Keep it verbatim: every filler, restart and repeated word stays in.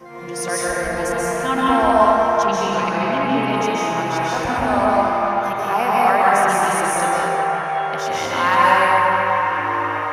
Just started holding myself accountable, changing my community, changing how I show up. Like, I have already seen the system. I